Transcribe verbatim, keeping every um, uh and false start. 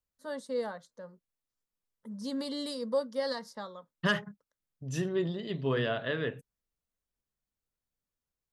Son şeyi açtım. Cimilli İbo gel aşağılım. Heh, Cimrili İbo ya, evet.